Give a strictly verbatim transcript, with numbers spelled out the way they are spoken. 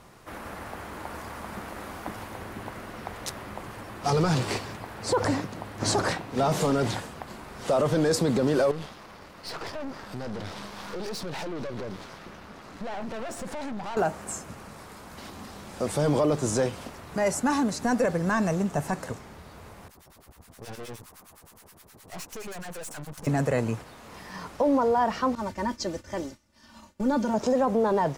على مهلك. شكرا شكرا. العفو يا نادرة. تعرفي ان اسمك جميل قوي؟ شكرا. نادرة، ايه الاسم الحلو ده بجد؟ لا انت بس فاهم غلط. فاهم غلط ازاي؟ ما اسمها مش نادرة بالمعنى اللي انت فاكره. احكي لي يا نادرة، سموتي نادرة ليه؟ ام الله يرحمها ما كانتش بتخلف، ونادرة طلع ربنا نادرة،